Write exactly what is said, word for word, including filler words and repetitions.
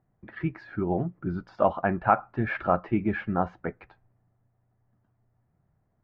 Kriegsführung besitzt auch einen taktisch-strategischen Aspekt.